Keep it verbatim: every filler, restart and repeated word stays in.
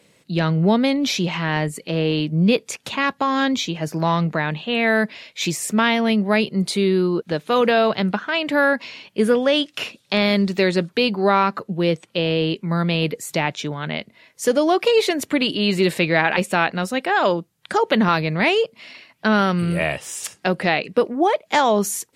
young woman. She has a knit cap on. She has long brown hair. She's smiling right into the photo. And behind her is a lake, and there's a big rock with a mermaid statue on it. So the location's pretty easy to figure out. I saw it and I was like, oh, Copenhagen, right? Um, yes. Okay. But what else